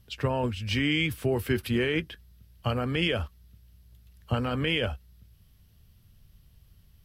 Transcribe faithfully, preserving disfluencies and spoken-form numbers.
Strong's G four fifty-eight. Anemia. Anemia.